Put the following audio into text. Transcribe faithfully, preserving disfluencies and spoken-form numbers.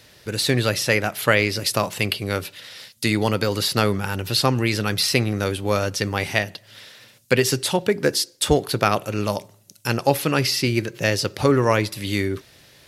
But as soon as I say that phrase, I start thinking of, do you want to build a snowman? And for some reason, I'm singing those words in my head. But it's a topic that's talked about a lot. And often I see that there's a polarized view